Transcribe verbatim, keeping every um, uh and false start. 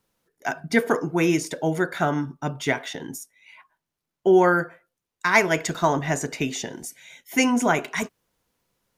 uh, different ways to overcome objections, or I like to call them hesitations. Things like, I